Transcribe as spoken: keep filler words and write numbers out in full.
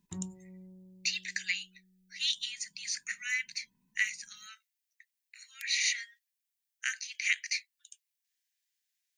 Typically, he is described as a Persian architect.